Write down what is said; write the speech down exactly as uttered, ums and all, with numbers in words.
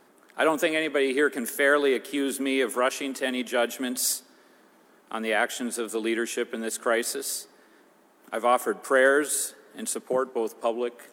I don't think anybody here can fairly accuse me of rushing to any judgments on the actions of the leadership in this crisis. I've offered prayers and support, both public